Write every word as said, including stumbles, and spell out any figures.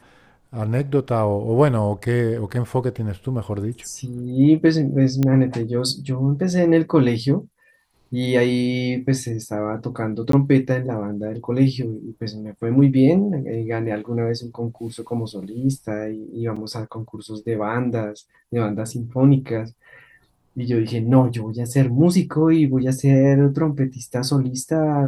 anécdota o, o bueno, o qué, o qué enfoque tienes tú, mejor dicho. Sí, pues, pues imagínate, yo, yo empecé en el colegio y ahí pues estaba tocando trompeta en la banda del colegio y pues me fue muy bien, eh, gané alguna vez un concurso como solista y íbamos a concursos de bandas, de bandas sinfónicas y yo dije, no, yo voy a ser músico y voy a ser trompetista solista